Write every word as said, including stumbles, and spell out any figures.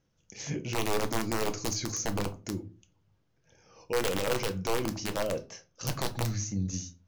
J'aurais adoré être sur ce bateau. Oh là là, j'adore les pirates. Raconte-nous, Cindy.